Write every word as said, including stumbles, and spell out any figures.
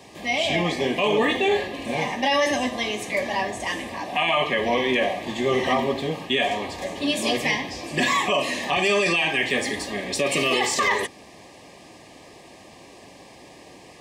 There. She was there. Oh, were you there? Yeah. yeah, but I wasn't with Ladies Group, but I was down in Cabo. Oh, okay. Well, yeah. Did you go to Cabo too? Yeah, I went to Cabo. Can you speak like Spanish? No, I'm the only Latin that can't speak Spanish. That's another story.